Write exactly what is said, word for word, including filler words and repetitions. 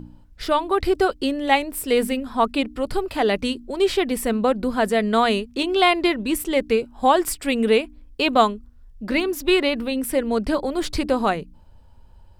সংগঠিত inline sledging হকির প্রথম খেলাটি উনিশে ডিসেম্বর দুহাজার নয়ে ইংল্যান্ডের বিসলেতে হল স্টিংরে এবং গ্রিমসবি রেডউইংসের মধ্যে অনুষ্ঠিত হয়।